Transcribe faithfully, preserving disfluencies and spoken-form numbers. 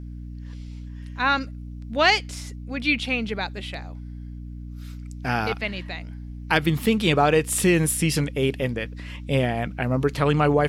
Um, what would you change about the show, uh, if anything? I've been thinking about it since season eight ended, and I remember telling my wife